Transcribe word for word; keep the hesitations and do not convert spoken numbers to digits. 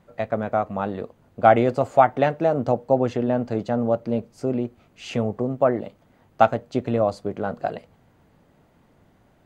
एकामेकाक मारल्यो। गाडयेचो फाटल्यांतल्यान धपको बशिल्ल्यान थंयच्यान वतले एक चली शेंवटून पडलें। ताका चिखले हॉस्पिटलांत घालें।